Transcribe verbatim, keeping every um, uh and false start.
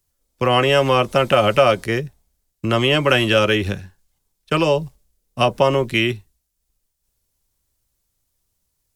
ਪੁਰਾਣੀਆਂ ਇਮਾਰਤਾਂ ਢਾਹ ਢਾਹ ਕੇ ਨਵੀਆਂ ਬਣਾਈ ਜਾ ਰਹੀ ਹੈ। ਚਲੋ ਆਪਾਂ ਨੂੰ ਕੀ।